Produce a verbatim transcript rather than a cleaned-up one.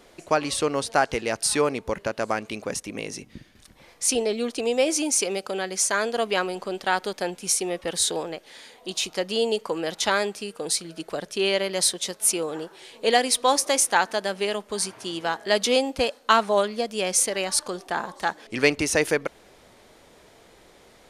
Quali sono state le azioni portate avanti in questi mesi? Sì, negli ultimi mesi insieme con Alessandro abbiamo incontrato tantissime persone, i cittadini, i commercianti, i consigli di quartiere, le associazioni, e la risposta è stata davvero positiva. La gente ha voglia di essere ascoltata. Il ventisei febbraio